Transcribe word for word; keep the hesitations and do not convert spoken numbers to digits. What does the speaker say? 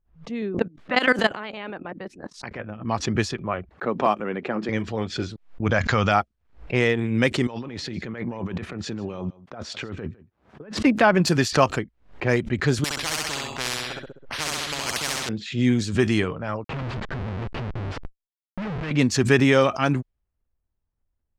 do, the better that I am at my business. I get that. Martin Bissett, my co-partner in Accounting Influencers, would echo that. In making more money so you can make more of a difference in the world. That's terrific. Let's deep dive into this topic, Kate, because we use video now. Big into video, and